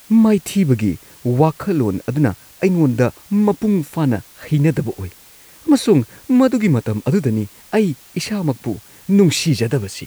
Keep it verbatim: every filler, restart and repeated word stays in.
ꯃꯥꯏꯊꯤꯕꯒꯤ ꯋꯥꯈꯜꯂꯣꯟ ꯑꯗꯨꯅ ꯑꯩꯉꯣꯟꯗ ꯃꯄꯨꯡ ꯐꯥꯅ ꯍꯩꯅꯗꯕ ꯑꯣꯏ, ꯑꯃꯁꯨꯡ ꯃꯗꯨꯒꯤ ꯃꯇꯝ ꯑꯗꯨꯗꯅꯤ ꯑꯩ ꯏꯁꯥꯃꯛꯄꯨ ꯅꯨꯡꯁꯤꯖꯗꯕꯁꯤ꯫